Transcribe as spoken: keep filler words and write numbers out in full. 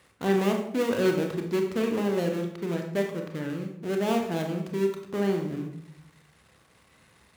I must feel able to dictate my letters to my secretary without having to explain them.